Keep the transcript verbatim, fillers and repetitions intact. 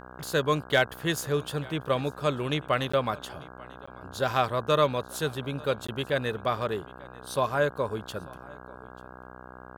ପ୍ରନ୍ସ ଏବଂ କ୍ୟାଟଫିସ୍ ହେଉଛନ୍ତି ପ୍ରମୁଖ ଲୁଣି ପାଣିର ମାଛ, ଯାହା ହ୍ରଦର ମତ୍ସ୍ୟଜୀବୀଙ୍କ ଜୀବିକା ନିର୍ବାହରେ ସହାୟକ ହୋଇଛନ୍ତି ।